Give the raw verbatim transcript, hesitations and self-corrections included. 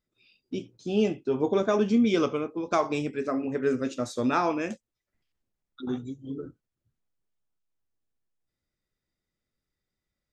E quinto, eu vou colocar a Ludmilla, para não colocar alguém, um representante nacional, né? Ludmilla.